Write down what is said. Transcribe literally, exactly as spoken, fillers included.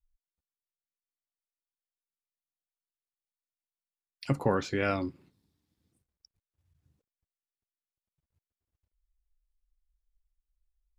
Of course, yeah.